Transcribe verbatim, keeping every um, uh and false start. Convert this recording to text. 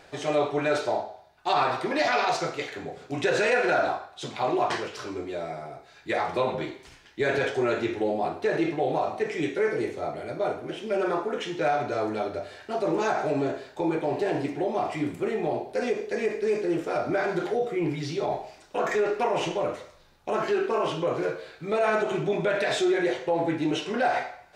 بور لانستون اه هذيك مليحه العسكر كيحكموا والجزائر لا لا سبحان الله كيفاش تخمم يا يا عبد ربي يا انت تكون دبلومات انت دبلومات انت تجي طري طري فاهم على بالك ماشي انا ما نقولكش انت هكذا ولا هكذا نهضر معاك كوم كوميتونتين دبلومات تجي فريمون طري طري طري طري فاهم ما عندك اوكين فيزيون راك طرش برك راك طرش برك ما هذوك البومبات تاع سوريا اللي يحطوهم في دمشق ملاح